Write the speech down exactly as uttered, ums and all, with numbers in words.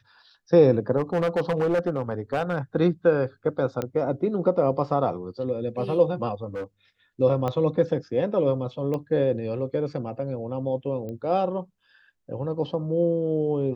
Sí, le- creo que una cosa muy latinoamericana es triste, es que pensar que a ti nunca te va a pasar algo, eso le, le pasa a los Sí, demás, o sea, los, los demás son los que se accidentan, los demás son los que, ni Dios lo quiere, se matan en una moto, en un carro, es una cosa muy